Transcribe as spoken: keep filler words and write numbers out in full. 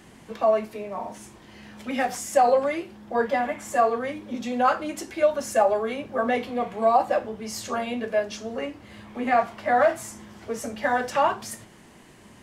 the polyphenols. We have celery, organic celery. You do not need to peel the celery. We're making a broth that will be strained eventually. We have carrots with some carrot tops.